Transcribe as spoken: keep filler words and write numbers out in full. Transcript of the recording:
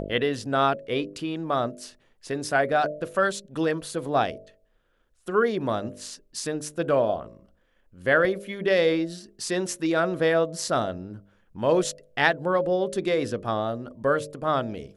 It is not eighteen months since I got the first glimpse of light. Three months since the dawn. Very few days since the unveiled sun, most admirable to gaze upon, burst upon me.